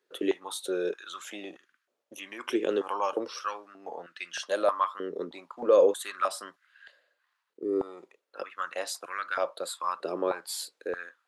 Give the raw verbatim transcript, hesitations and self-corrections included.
Natürlich musste so viel wie möglich an dem Roller rumschrauben und den schneller machen und den cooler aussehen lassen. Äh, da habe ich meinen ersten Roller gehabt, das war damals, äh